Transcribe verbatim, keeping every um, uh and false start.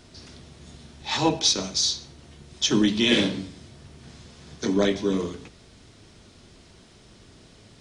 helps us to regain the right road.